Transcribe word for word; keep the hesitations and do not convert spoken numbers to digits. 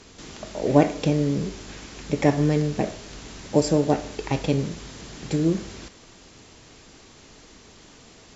what can the government, but also what I can do.